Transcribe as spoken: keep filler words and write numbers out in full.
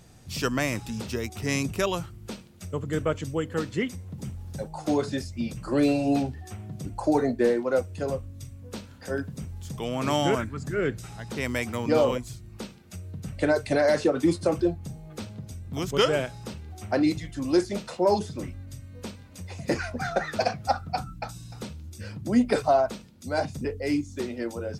It's your man, D J King Killer. Don't forget about your boy, Kurt G. Of course, it's E Green, recording day. What up, Killer? Kurt? What's going What's on? Good? What's good? I can't make no Yo, noise. Can I can I ask y'all to do something? What's, What's good? That? I need you to listen closely. We got Master Ace sitting here with us.